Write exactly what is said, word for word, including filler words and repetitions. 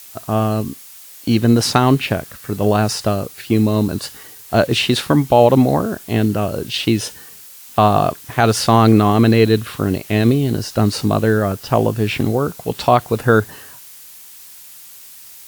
um, even the sound check for the last uh, few moments. Uh, she's from Baltimore, and uh, she's uh, had a song nominated for an Emmy and has done some other uh, television work. We'll talk with her